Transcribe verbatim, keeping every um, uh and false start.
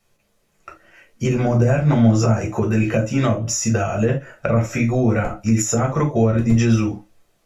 Il moderno mosaico del catino absidale raffigura il Sacro Cuore di Gesù.